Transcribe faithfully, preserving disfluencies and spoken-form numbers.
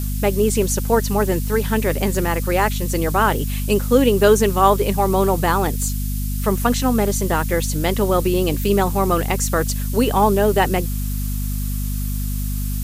Magnesium supports more than three hundred enzymatic reactions in your body, including those involved in hormonal balance. From functional medicine doctors to mental well-being and female hormone experts, we all know that magnesium